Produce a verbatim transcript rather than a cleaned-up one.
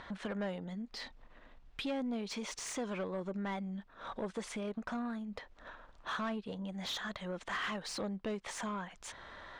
For a moment, Pierre noticed several other men of the same kind, hiding in the shadow of the house on both sides.